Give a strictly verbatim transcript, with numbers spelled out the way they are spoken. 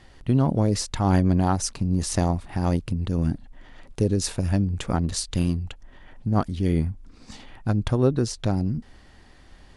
Do not waste time in asking yourself how he can do it. That is for him to understand, not you. Until it is done,